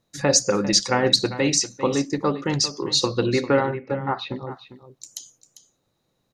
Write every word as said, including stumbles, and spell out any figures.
manifesto describes the basic political principles of the Liberal International.